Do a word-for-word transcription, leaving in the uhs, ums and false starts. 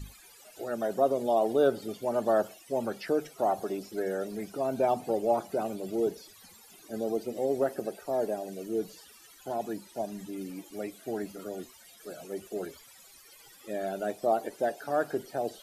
where my brother-in-law lives is one of our former church properties there, and we've gone down for a walk down in the woods, and there was an old wreck of a car down in the woods, probably from the late forties or early, yeah, late forties. And I thought, if that car could tell